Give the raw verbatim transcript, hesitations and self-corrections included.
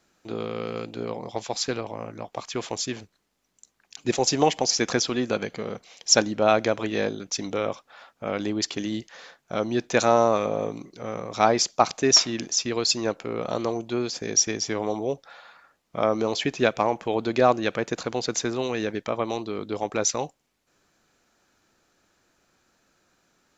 de, de renforcer leur, leur partie offensive. Défensivement, je pense que c'est très solide avec euh, Saliba, Gabriel, Timber, euh, Lewis Kelly. Euh, milieu de terrain, euh, euh, Rice, Partey, s'il s'il re-signe un peu un an ou deux, c'est c'est- c'est vraiment bon. Euh, mais ensuite, il y a par exemple pour Odegaard, il n'a pas été très bon cette saison et il n'y avait pas vraiment de, de remplaçant.